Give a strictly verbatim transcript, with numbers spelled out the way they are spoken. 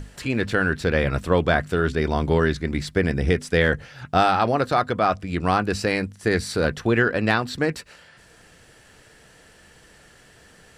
Tina Turner today on a Throwback Thursday. Longoria is going to be spinning the hits there. Uh, I want to talk about the Ron DeSantis uh, Twitter announcement.